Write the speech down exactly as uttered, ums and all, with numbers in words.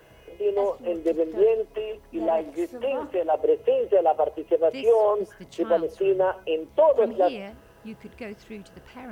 sino independiente y la existencia, la presencia, la participación de Palestina en todas las